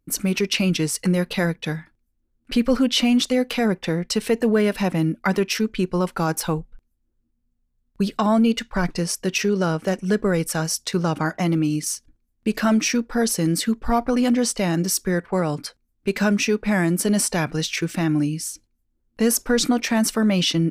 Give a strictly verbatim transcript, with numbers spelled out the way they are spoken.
major changes in their character. People who change their character to fit the way of heaven are the true people of God's hope. We all need to practice the true love that liberates us to love our enemies. Become true persons who properly understand the spirit world. Become true parents and establish true families. This personal transformation